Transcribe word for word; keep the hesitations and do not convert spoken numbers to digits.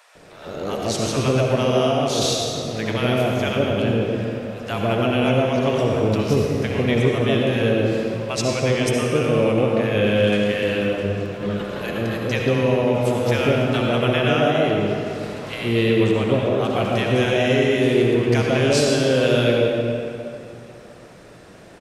Las pasadas temporadas de qué manera funcionan. De alguna manera conozco la juventud. Tengo un hijo también que más joven que esto, pero bueno, que, que entiendo cómo funcionan de alguna manera y, y pues bueno, a partir de ahí buscarles